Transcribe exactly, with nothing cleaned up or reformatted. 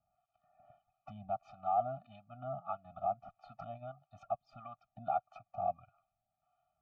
Die nationale Ebene an den Rand zu drängen, ist absolut inakzeptabel.